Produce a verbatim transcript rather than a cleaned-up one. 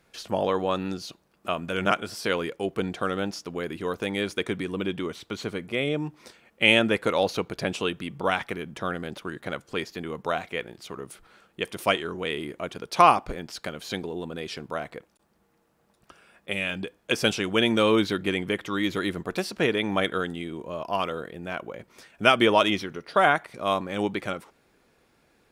smaller ones um, that are not necessarily open tournaments the way the Your thing is. They could be limited to a specific game, and they could also potentially be bracketed tournaments where you're kind of placed into a bracket and sort of you have to fight your way uh, to the top, and it's kind of single elimination bracket. And essentially winning those or getting victories or even participating might earn you uh, honor in that way. And that would be a lot easier to track, um, and would be kind of